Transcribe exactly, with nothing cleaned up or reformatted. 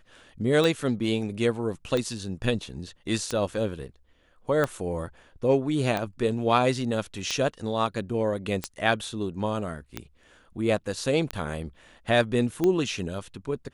merely from being the giver of places and pensions, is self-evident. Wherefore, though we have been wise enough to shut and lock a door against absolute monarchy, we at the same time have been foolish enough to put the